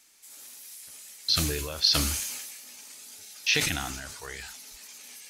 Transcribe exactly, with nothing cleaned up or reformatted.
Somebody left some chicken on there for you.